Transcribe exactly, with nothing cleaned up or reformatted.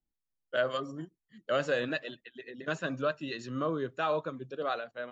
فاهم قصدي؟ يعني مثلا النا- اللي اللي مثلا دلوقتي جيماوي بتاعه هو كان بيتدرب على، فاهم